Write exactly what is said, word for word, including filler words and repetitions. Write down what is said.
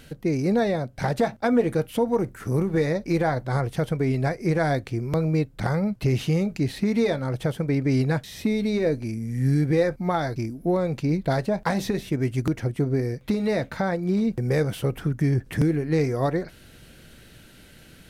그때 이나야 다자 아메리카 소보르 교르베 이라크 나를 차선베이나 이라크 막미당 대신 기 시리아 나를 차선베이나 시리아기 유베 마기 원기 다자 아이스시베 지구 접접에 디네 칸이 매버소투기 둘레 요레